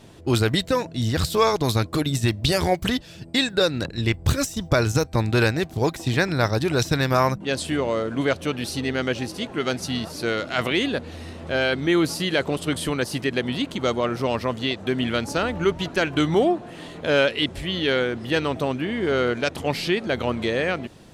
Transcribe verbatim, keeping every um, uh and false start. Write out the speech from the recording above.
aux habitants hier soir dans un Colisée bien rempli. Il donne les principales attentes de l'année pour Oxygène, la radio de la Seine-et-Marne. Bien sûr, euh, l'ouverture du cinéma Majestic le vingt-six avril, euh, mais aussi la construction de la Cité de la Musique qui va avoir le jour en janvier deux mille vingt-cinq, l'hôpital de Meaux, euh, et puis euh, bien entendu euh, la tranchée de la Grande Guerre.